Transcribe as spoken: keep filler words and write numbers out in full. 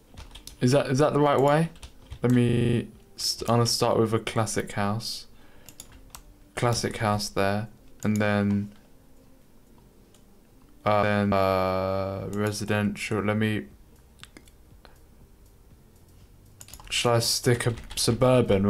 Is that is that the right way? Let me. I'm gonna start with a classic house. Classic house there, and then. Uh, then uh, residential. Let me. Shall I stick a suburban?